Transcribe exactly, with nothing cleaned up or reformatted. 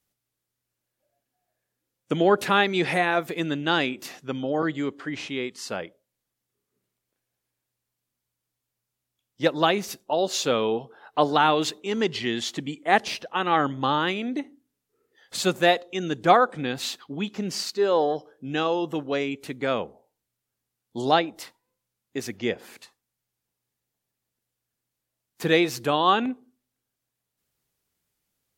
The more time you have in the night, the more you appreciate sight. Yet light also allows images to be etched on our mind so that in the darkness we can still know the way to go. Light is a gift. Today's dawn